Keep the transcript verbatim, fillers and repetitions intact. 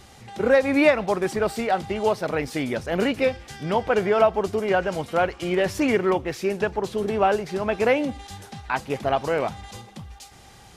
Revivieron, por decirlo así, antiguas rencillas. Enrique no perdió la oportunidad de mostrar y decir lo que siente por su rival, y si no me creen, aquí está la prueba.